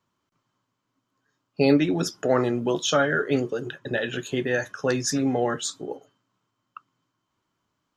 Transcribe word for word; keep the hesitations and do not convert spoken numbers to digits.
Handy was born in Wiltshire, England and educated at Clayesmore School.